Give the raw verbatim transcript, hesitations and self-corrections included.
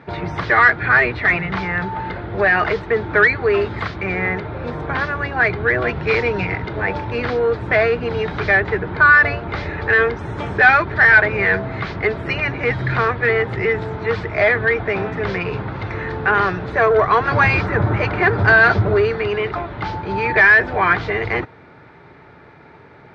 to start potty training him. Well, it's been three weeks and he's finally like really getting it. Like he will say he needs to go to the potty, and I'm so proud of him, and seeing his confidence is just everything to me. Um, so we're on the way to pick him up, we meaning you guys watching, and